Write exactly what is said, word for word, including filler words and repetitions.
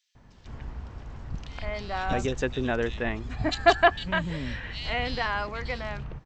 And uh, I guess that's another thing. And uh, we're gonna